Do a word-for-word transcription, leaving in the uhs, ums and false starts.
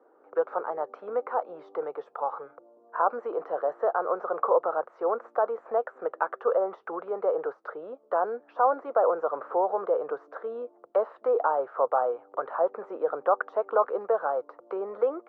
wird von einer Thieme-K I-Stimme gesprochen. Haben Sie Interesse an unseren Kooperations-Study-Snacks mit aktuellen Studien der Industrie? Dann schauen Sie bei unserem Forum der Industrie F D I vorbei und halten Sie Ihren Doc-Check-Login bereit. Den Link